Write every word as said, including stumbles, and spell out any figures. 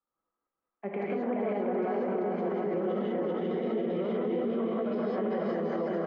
Aquesta